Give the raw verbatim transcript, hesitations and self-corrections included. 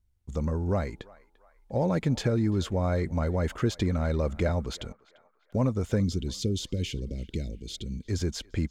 of them are right. All I can tell you is why my wife Christy and I love Galveston. One of the things that is so special about Galveston is its people.